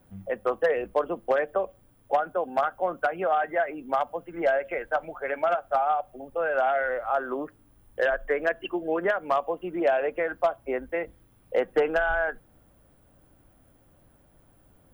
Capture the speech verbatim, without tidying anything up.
Entonces, por supuesto, cuanto más contagio haya y más posibilidades que esa mujer embarazada a punto de dar a luz eh, tenga chikungunya, más posibilidades de que el paciente eh, tenga